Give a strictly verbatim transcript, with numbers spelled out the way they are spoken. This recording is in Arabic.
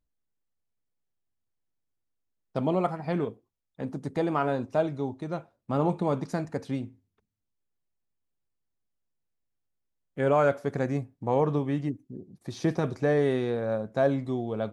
طب ما أنا اقول لك حاجه حلوه. انت بتتكلم على التلج وكده، ما انا ممكن اوديك سانت كاترين. ايه رايك في الفكره دي؟ برضه بيجي في الشتاء بتلاقي آه، تلج ولاجونات